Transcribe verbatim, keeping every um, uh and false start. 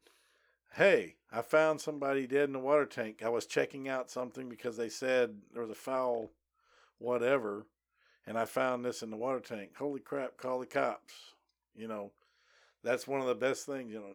hey, I found somebody dead in the water tank. I was checking out something because they said there was a foul whatever, and I found this in the water tank. Holy crap, call the cops. You know, that's one of the best things, you know.